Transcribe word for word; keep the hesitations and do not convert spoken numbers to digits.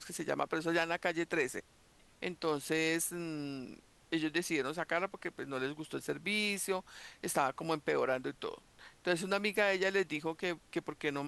que se llama, pero eso ya en la calle trece. Entonces, mm, ellos decidieron sacarla porque pues no les gustó el servicio, estaba como empeorando y todo. Entonces una amiga de ella les dijo que, que por qué no